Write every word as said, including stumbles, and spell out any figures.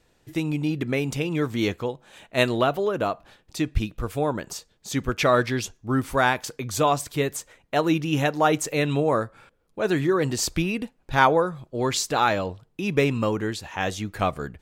Everything you need to maintain your vehicle and level it up to peak performance. Superchargers, roof racks, exhaust kits, L E D headlights, and more. Whether you're into speed, power, or style, eBay Motors has you covered.